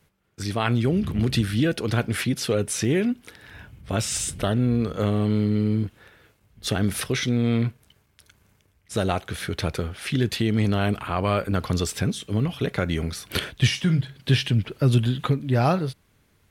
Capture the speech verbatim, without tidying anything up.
Sie waren jung, motiviert und hatten viel zu erzählen, was dann ähm, zu einem frischen Salat geführt hatte. Viele Themen hinein, aber in der Konsistenz immer noch lecker, die Jungs. Das stimmt, das stimmt. Also ja, das